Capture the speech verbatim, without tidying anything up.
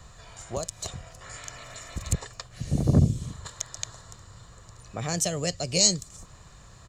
What? My hands are wet again.